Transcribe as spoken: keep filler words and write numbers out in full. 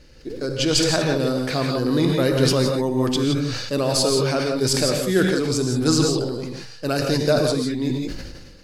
Uh, just having a common enemy, right? Just like World War Two, and also having this kind of fear because it was an invisible enemy. And I think that was a unique